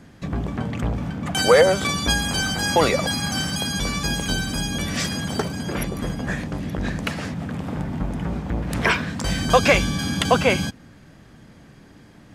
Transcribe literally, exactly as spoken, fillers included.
Where's Julio? Okay, okay.